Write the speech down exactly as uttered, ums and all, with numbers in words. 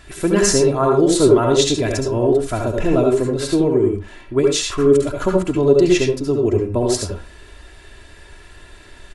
Finessing, I also managed to get an old feather pillow from the storeroom, which proved a comfortable addition to the wooden bolster.